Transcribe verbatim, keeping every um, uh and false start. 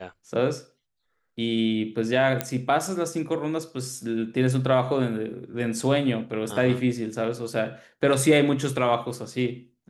Ya. ¿sabes? Y pues ya, si pasas las cinco rundas, pues l- tienes un trabajo de, de ensueño, pero está Ajá. difícil, ¿sabes? O sea, pero sí hay muchos trabajos así.